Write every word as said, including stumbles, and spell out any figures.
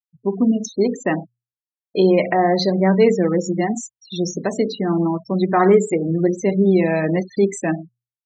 beaucoup Netflix. Et euh, j'ai regardé The Residence. Je sais pas si tu en as entendu parler, c'est une nouvelle série euh, Netflix